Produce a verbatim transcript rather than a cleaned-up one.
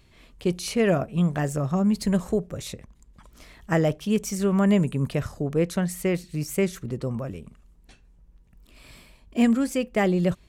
که چرا این غذاها میتونه خوب باشه. الکی یه چیز رو ما نمیگیم که خوبه چون سرچ ریسرچ بوده دنبال این. امروز یک دلیل